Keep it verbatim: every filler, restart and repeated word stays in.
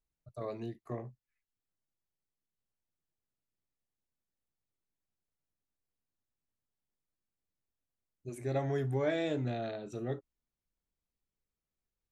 abanico. Es que era muy buena, solo